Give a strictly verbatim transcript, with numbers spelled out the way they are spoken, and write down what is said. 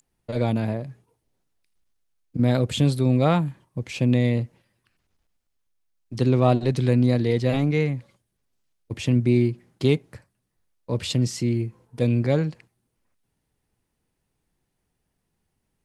क्या गाना है? मैं ऑप्शंस दूंगा। ऑप्शन ए, दिल वाले दुल्हनिया ले जाएंगे। Option B, kick. Option C, दंगल।